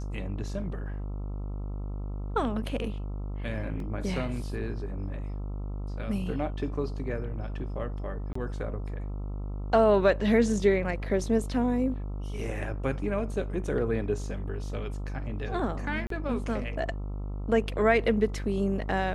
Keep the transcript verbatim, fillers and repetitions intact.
in December. Oh, okay. And my yes. son's is in May. So May. They're not too close together, not too far apart. It works out okay. Oh, but hers is during like Christmas time? Yeah, but you know, it's a, it's early in December, so it's kind of oh, kind of okay. Like right in between uh